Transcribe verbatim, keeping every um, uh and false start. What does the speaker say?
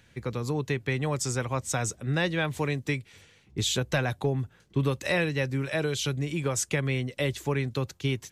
Az o té pé nyolcezer-hatszáznegyven forintig, és a Telekom tudott egyedül erősödni, igaz kemény egy forintot, két